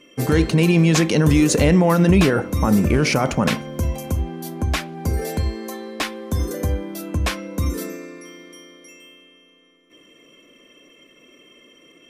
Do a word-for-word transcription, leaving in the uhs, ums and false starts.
Great Canadian music, interviews, and more in the new year on the Earshot twenty.